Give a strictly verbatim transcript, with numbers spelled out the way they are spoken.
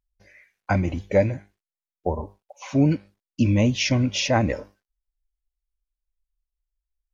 americana por Funimation Channel.